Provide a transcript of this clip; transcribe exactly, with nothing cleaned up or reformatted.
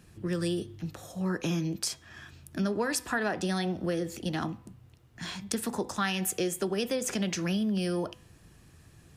really important. And the worst part about dealing with, you know, difficult clients is the way that it's going to drain you